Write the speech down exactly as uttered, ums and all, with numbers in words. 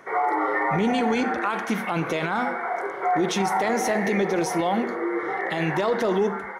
Mini whip active antenna, which is ten centimeters long, and delta loop